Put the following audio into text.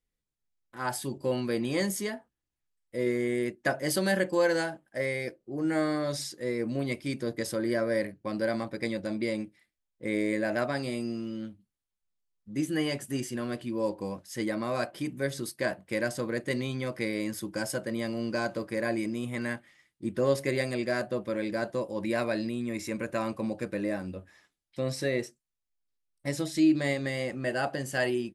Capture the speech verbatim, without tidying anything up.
a su conveniencia. Eh, ta- eso me recuerda eh, unos eh, muñequitos que solía ver cuando era más pequeño también. Eh, la daban en Disney X D, si no me equivoco. Se llamaba Kid versus Kat, que era sobre este niño que en su casa tenían un gato que era alienígena y todos querían el gato, pero el gato odiaba al niño y siempre estaban como que peleando. Entonces, eso sí me, me, me da a pensar.